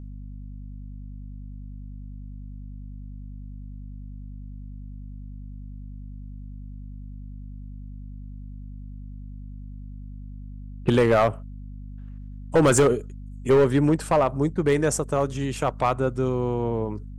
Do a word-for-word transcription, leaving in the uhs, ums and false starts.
Que legal. Oh, mas eu, eu ouvi muito falar muito bem dessa tal de Chapada do